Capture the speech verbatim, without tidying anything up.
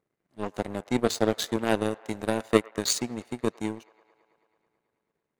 L'alternativa seleccionada tindrà efectes significatius